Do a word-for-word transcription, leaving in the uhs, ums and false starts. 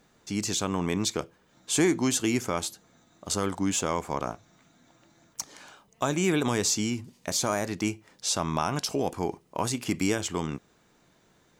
sige til sådan nogle mennesker, søg Guds rige først, og så vil Gud sørge for dig. Og alligevel må jeg sige, at så er det det, som mange tror på, også i Kibera-slummen.